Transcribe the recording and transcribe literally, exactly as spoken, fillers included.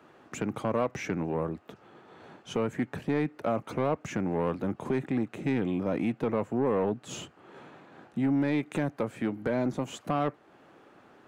and corruption world. So if you create a corruption world and quickly kill the Eater of Worlds, you may get a few bands of star